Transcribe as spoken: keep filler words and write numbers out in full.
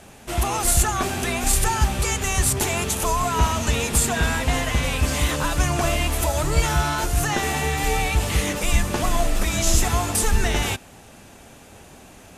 For something stuck in this cage for all eternity. I've been waiting for nothing. It won't be shown to me.